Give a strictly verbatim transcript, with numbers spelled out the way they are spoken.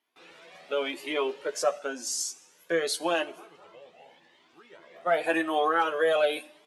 Louis Hill picks up his first win. Great hitting all around, really.